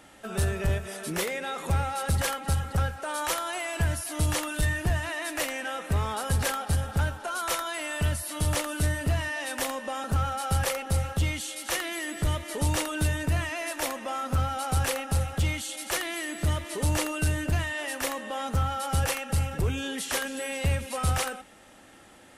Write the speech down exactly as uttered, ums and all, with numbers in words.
मेरा ख्वाजा अताए रसूल है, मेरा ख्वाजा अताए रसूल है, वो बहारे चिश्त का फूल है, वो बहारे चिश्त का फूल है, वो बहारे गुलशन